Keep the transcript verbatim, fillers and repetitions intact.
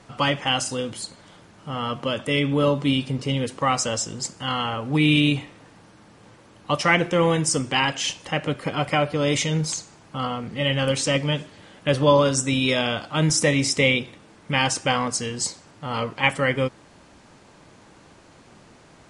bypass loops, uh, but they will be continuous processes. Uh, we, I'll try to throw in some batch type of ca- calculations um, in another segment, as well as the uh, unsteady state mass balances uh, after I go